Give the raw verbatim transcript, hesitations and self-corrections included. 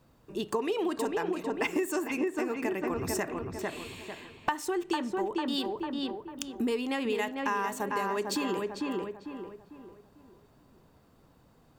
Y comí mucho comí también, mucho, eso sí, eso tengo que reconocerlo. Pasó el tiempo, Pasó el tiempo y, y, y me vine a vivir a, a Santiago de Chile. Chile.